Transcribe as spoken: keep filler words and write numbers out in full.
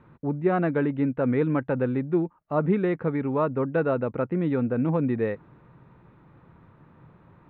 ಉದ್ಯಾನಗಳಿಗಿಂತ ಮೇಲ್ಮಟ್ಟದಲ್ಲಿದ್ದು ಅಭಿಲೇಖವಿರುವ ದೊಡ್ಡದಾದ ಪ್ರತಿಮೆಯೊಂದನ್ನು ಹೊಂದಿದೆ.